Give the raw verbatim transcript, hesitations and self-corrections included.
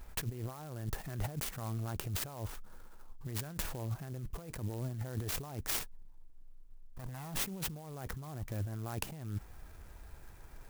to be violent and headstrong like himself, resentful and implacable in her dislikes. But now she was more like Monica than like him.